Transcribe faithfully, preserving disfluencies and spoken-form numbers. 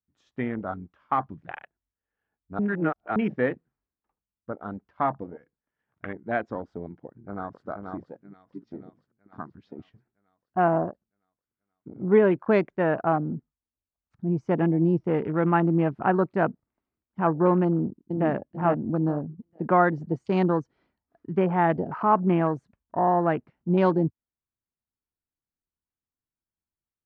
stand on top of that. Not underneath it, but on top of it. I think that's also important. And I'll stop. And I'll sit. And I'll sit. And I'll conversation. Uh, really quick, the um, when you said underneath it, it reminded me of. I looked up how Roman the how when the the guards the sandals, they had hobnails all like nailed in.